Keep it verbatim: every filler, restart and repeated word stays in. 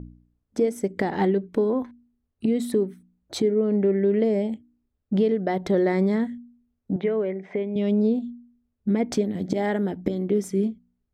Jessica Alupo, Yusuf Chirundu Lule, Gilbert Olanya, Joel Senyonyi, Martin Ojara Mapinduzi,